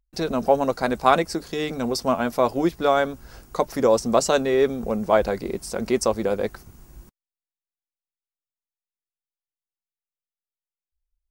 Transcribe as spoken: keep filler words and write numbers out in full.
Dann braucht man noch keine Panik zu kriegen, dann muss man einfach ruhig bleiben, Kopf wieder aus dem Wasser nehmen und weiter geht's. Dann geht's auch wieder weg.